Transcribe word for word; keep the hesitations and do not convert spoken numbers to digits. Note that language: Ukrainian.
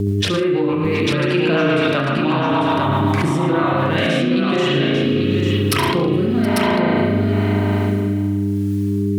Йшли вороги, батьки кажуть, там діла, зібрали речі і пішли. Хто винен, хто?